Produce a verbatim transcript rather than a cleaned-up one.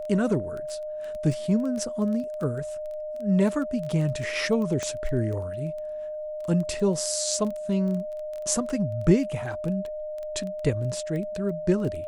In other words, the humans on the Earth never began to show their superiority until something, something big happened to demonstrate their ability.